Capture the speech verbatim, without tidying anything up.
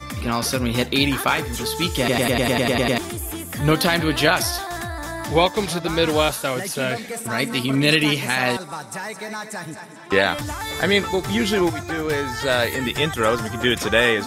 and all of a sudden we hit eighty-five people to speak at. Yeah, yeah, yeah, yeah, yeah. No time to adjust. Welcome to the Midwest, I would say. Right? The humidity has... Yeah. I mean, well, usually what we do is, uh, in the intros, we can do it today, is